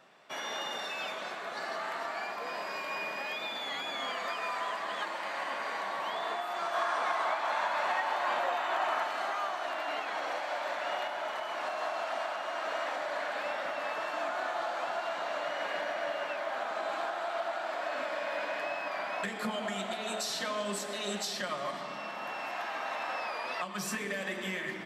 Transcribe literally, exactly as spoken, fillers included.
They call me H Show's H Show. I'ma say that again.